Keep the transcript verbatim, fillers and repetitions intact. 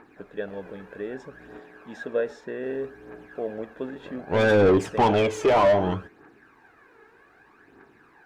for criando uma boa empresa, isso vai ser pô, muito positivo. É, exponencial, né?